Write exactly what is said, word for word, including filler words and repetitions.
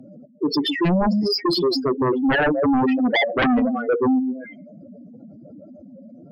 It's extremely suspicious that there's no information about when they might have been.